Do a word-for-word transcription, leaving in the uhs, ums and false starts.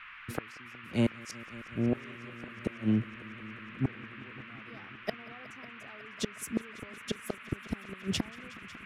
first season, and it's way different than. Yeah, and a lot of times I was just, just like pretending, trying to